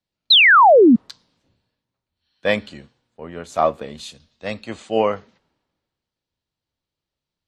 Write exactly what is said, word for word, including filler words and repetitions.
Thank you for your salvation. Thank you for